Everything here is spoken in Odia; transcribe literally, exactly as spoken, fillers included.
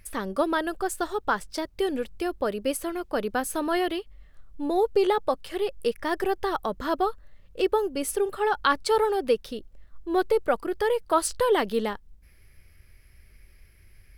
ସାଙ୍ଗମାନଙ୍କ ସହ ପାଶ୍ଚାତ୍ୟ ନୃତ୍ୟ ପରିବେଷଣ କରିବା ସମୟରେ ମୋ ପିଲା ପକ୍ଷରେ ଏକାଗ୍ରତା ଅଭାବ ଏବଂ ବିଶୃଙ୍ଖଳ ଆଚରଣ ଦେଖି ମୋତେ ପ୍ରକୃତରେ କଷ୍ଟ ଲାଗିଲା।